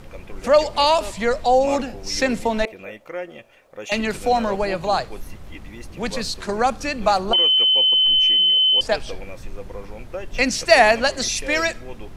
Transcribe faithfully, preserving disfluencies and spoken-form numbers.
Throw off your old sinful nature and your former way of life, which is corrupted by deception. Instead, let the Spirit